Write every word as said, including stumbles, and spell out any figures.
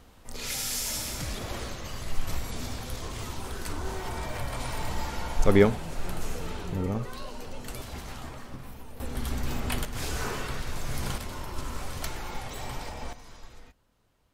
Zabiję. Dobra.